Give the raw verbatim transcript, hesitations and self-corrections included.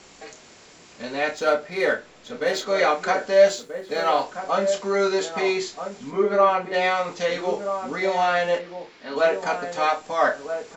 and that's up here. So basically I'll cut this, then I'll unscrew this piece, move it on down the table, realign it, and let it cut the top part.